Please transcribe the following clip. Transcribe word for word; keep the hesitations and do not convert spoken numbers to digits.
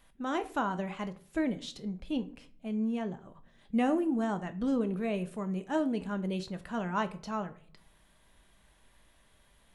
My father had it furnished in pink and yellow, knowing well that blue and gray formed the only combination of color I could tolerate.